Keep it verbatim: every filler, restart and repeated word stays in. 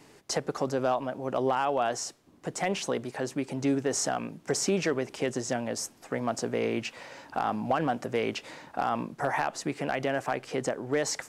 typical development would allow us, potentially, because we can do this um, procedure with kids as young as three months of age, um, one month of age, um, perhaps we can identify kids at risk